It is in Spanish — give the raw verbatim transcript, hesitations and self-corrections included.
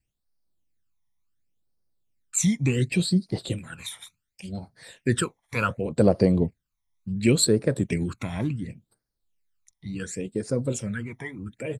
Sí, de hecho sí, es que, man, eso es- no. De hecho, te la, po- te la tengo. Yo sé que a ti te gusta alguien. Y yo sé que esa persona que te gusta